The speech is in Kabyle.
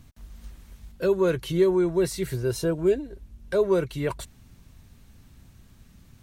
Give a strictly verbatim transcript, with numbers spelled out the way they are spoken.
Awer k-yawi wasif d asawen, awer k-yeqsef